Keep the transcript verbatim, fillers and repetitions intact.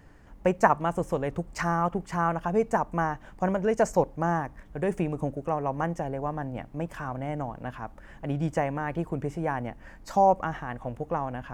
ไปจับมาสดๆเลยทุกเช้าทุกเช้านะคะให้จับมาเพราะมันเลยจะสดมากแล้วด้วยฝีมือของกุ๊กเราเรามั่นใจเลยว่ามันเนี่ยไม่คาวแน่นอนนะครับอันนี้ดีใจมากที่คุณพิชยาเนี่ยชอบอาหารของพวกเรานะคะ